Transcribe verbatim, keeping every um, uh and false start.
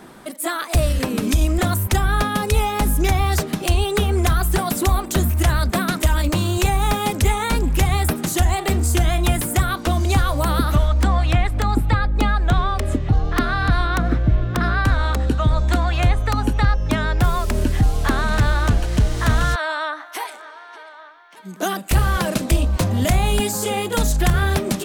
Nim nastanie zmierz i nim nas rozłączy zdrada, daj mi jeden gest, żebym cię nie zapomniała. Bo to jest ostatnia noc, a, a, bo to jest ostatnia noc, a, a. Bacardi leje się do szklanki.